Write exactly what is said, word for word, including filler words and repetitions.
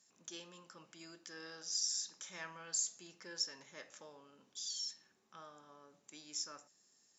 gaming computers, cameras, speakers and headphones. Uh, these are